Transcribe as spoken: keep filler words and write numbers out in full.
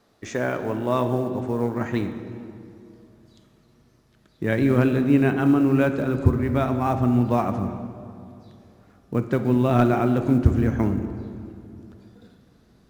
والله غفور رحيم. يا أيها الذين آمنوا لا تأكلوا الربا أضعافا مضاعفة واتقوا الله لعلكم تفلحون.